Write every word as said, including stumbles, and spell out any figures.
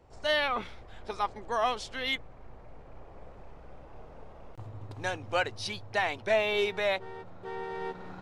Damn, cause I'm from Grove Street. Nothing but a cheap thing, baby.